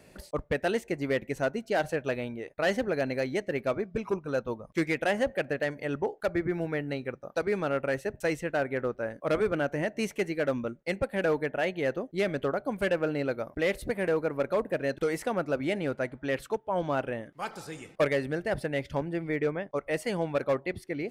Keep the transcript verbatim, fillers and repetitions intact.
और पैंतालीस KG wait के साथ ही चार सेट लगाएंगे। ट्राइसेप लगाने का ये तरीका भी बिल्कुल गलत होगा, क्योंकि ट्राइसेप करते टाइम एल्बो कभी भी मूवमेंट नहीं करता, तभी हमारा ट्राइसेप सही से टारगेट होता है। और अभी बनाते हैं तीस केजी का डंबल। इन पर खड़े होकर ट्राई किया तो ये हमें थोड़ा कंफर्टेबल नहीं लगा। प्लेट्स पे खड़े होकर वर्कआउट कर रहे हैं तो इसका मतलब ये नहीं होता कि प्लेट्स को पाँव मार रहे हैं। बात तो सही है। और गाइस मिलते हैं आपसे नेक्स्ट होम जिम वीडियो में, और ऐसे होम वर्कआउट टिप्स के लिए